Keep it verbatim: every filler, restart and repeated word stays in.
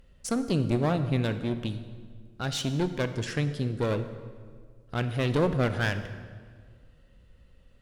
something divine in her beauty, as she looked at the shrinking girl and held out her hand.